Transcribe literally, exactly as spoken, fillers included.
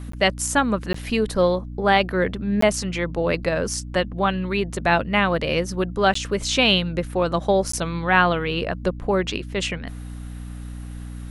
that some of the futile, laggard messenger boy ghosts that one reads about nowadays would blush with shame before the wholesome raillery of the porgy fishermen.